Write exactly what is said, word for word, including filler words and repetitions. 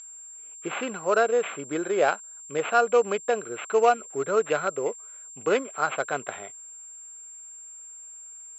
ᱤᱥᱤᱱ ᱦᱚᱨᱟ ᱨᱮ ᱥᱤᱵᱤᱞ ᱨᱮᱭᱟᱜ ᱢᱮᱥᱟᱞ ᱫᱚ ᱢᱤᱫᱴᱟᱝ ᱨᱟᱹᱥᱠᱟᱹᱣᱟᱱ ᱩᱰᱷᱟᱹᱣ ᱡᱟᱦᱟᱸ ᱫᱚ ᱵᱟᱹᱧ ᱟᱸᱥ ᱟᱠᱟᱱ ᱛᱟᱦᱮᱸ ᱾